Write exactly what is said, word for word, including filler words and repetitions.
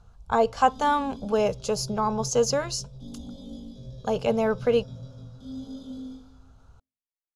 I cut them with just normal scissors, like, and they were pretty